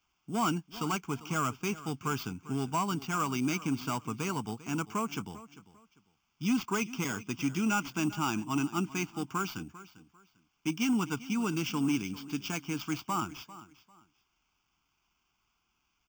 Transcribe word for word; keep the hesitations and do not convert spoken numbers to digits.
one. Select with care a faithful person who will voluntarily make himself available and approachable. Use great care that you do not spend time on an unfaithful person. Begin with a few initial meetings to check his response.